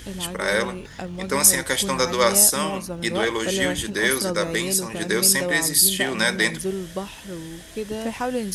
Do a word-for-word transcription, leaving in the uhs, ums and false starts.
para ela. Então, assim, a questão da doação e do elogio de Deus e da bênção de Deus sempre existiu, né, dentro